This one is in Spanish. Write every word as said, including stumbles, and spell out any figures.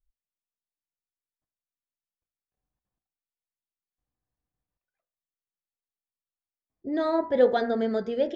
No, pero cuando me motivé